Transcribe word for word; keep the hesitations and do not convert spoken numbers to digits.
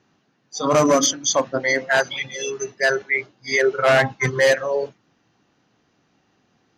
Several versions of the name have been used: Galric, Gaelrac, Galerno.